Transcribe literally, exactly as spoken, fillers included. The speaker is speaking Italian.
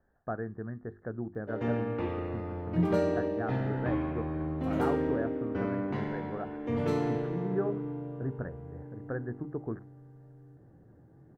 apparentemente scadute, in realtà le sono tagliate il resto, ma l'auto è assolutamente in regola. Il figlio riprende, riprende tutto col